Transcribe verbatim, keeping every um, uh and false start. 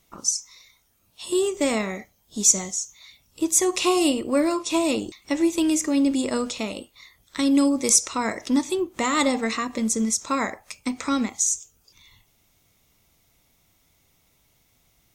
"Hey there," he says. "It's okay. We're okay. Everything is going to be okay. I know this park. Nothing bad ever happens in this park. I promise."